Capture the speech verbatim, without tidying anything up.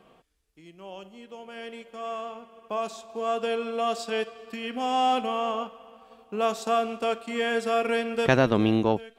In ogni domenica, Pasqua della settimana, la Santa Chiesa rende... Cada domingo